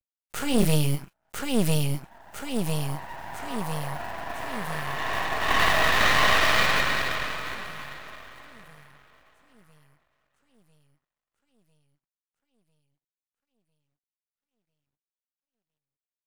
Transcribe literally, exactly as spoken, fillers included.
Preview, preview, preview, preview, preview.